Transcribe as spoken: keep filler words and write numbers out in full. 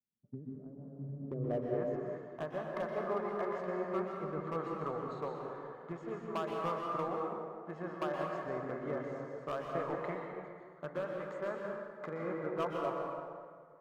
Something like this, and then category X-label in the first row. So this is my first row, this is my X-label, yes. So I say okay, and then it says create the double up.